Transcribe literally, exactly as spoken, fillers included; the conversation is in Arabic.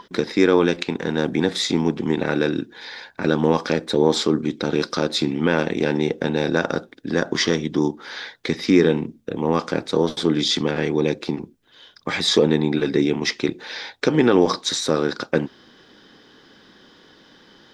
كثيرة، ولكن أنا بنفسي مدمن على ال... على مواقع التواصل بطريقة ما. يعني أنا لا لا أشاهد كثيرا مواقع التواصل الاجتماعي، ولكن أحس أنني لدي مشكل. كم من الوقت تستغرق أنت